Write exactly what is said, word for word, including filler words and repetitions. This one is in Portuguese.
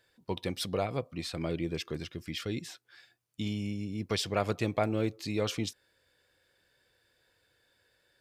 pouco tempo sobrava, por isso a maioria das coisas que eu fiz foi isso. E, e depois sobrava tempo à noite e aos fins de